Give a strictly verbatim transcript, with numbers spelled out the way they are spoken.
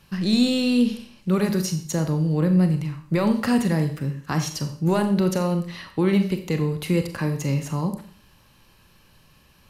이 노래도 진짜 너무 오랜만이네요. 명카 드라이브 아시죠? 무한도전 올림픽대로 듀엣 가요제에서